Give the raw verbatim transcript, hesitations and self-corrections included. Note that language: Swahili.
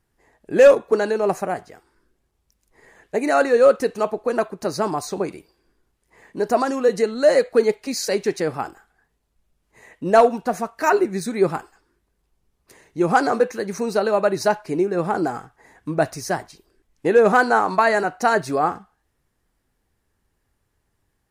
Leo kuna neno la faraja. Lakini awali yoyote tunapokwenda kutazama somo hili, natamani urejelee kwenye kisa hicho cha Yohana na umtafakari vizuri Yohana. Yohana ambaye tunajifunza leo habari zake ni yule Yohana Mbatizaji. Ni yule Yohana ambaye anatajwa